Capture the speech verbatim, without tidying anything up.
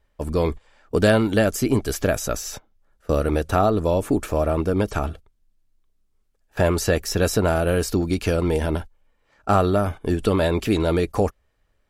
avgång och den lät sig inte stressas, för metall var fortfarande metall. Fem, sex resenärer stod i kön med henne. Alla utom en kvinna med kort